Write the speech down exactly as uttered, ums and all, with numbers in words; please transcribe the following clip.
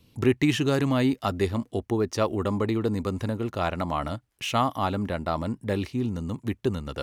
ബ്രിട്ടീഷുകാരുമായി അദ്ദേഹം ഒപ്പുവെച്ച ഉടമ്പടിയുടെ നിബന്ധനകൾ കാരണമാണ് ഷാ ആലം രണ്ടാമൻ ഡൽഹിയിൽ നിന്നും വിട്ടുനിന്നത്.